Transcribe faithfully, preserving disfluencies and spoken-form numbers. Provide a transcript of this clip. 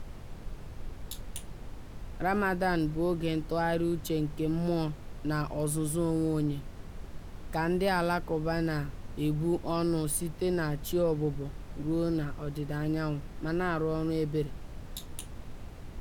Ramadan bụ oge ntụgharị uche nke mmụọ na ọzụzụ onwe onye, ka ndị Alakụba na-ebu ọnụ site na chi ọbụbọ ruo n'ọdịda anyanwụ ma na-arụ ọrụ ebere.